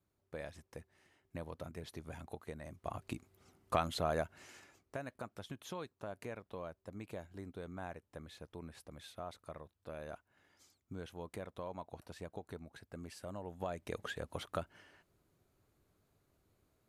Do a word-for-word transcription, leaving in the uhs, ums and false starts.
ja sitten neuvotaan tietysti vähän kokeneempaakin kansaa. Ja tänne kannattaisi nyt soittaa ja kertoa, että mikä lintujen määrittämisessä ja tunnistamisessa askarruttaa, ja myös voi kertoa omakohtaisia kokemuksia, että missä on ollut vaikeuksia, koska